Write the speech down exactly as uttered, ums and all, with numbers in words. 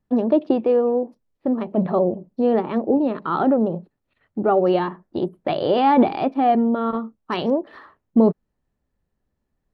những cái chi tiêu sinh hoạt bình thường như là ăn uống nhà ở đồ nè. Rồi à, chị sẽ để thêm ờ, khoảng